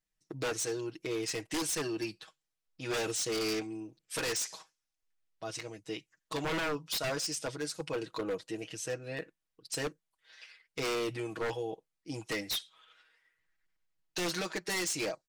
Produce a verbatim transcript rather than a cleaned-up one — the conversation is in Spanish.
verse dur- eh, sentirse durito y verse mm, fresco. Básicamente, ¿cómo lo sabes si está fresco? Por el color. Tiene que ser, eh, ser eh, de un rojo intenso. Entonces, lo que te decía,